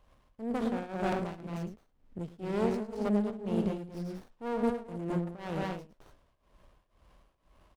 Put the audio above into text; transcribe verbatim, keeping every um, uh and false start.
In the heart of darkness, the heroes of the little maidens were within the quiet.